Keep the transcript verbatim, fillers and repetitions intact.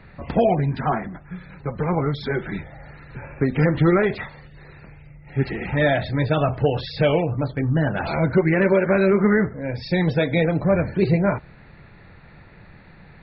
Appalling time. The brother of Sophie. We came too late. Pity. Yes, and this other poor soul must be mad. Uh, could be anybody by the look of him. It uh, seems they gave him quite a beating up.